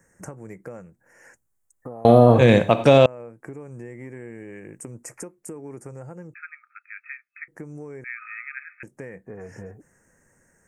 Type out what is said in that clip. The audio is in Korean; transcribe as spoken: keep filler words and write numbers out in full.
다 보니까 아, 네, 아까 그런 얘기를 좀 직접적으로 저는 하는 편인 것 같아요. 재택근무에 대해서 얘기를 했을 때 네, 네.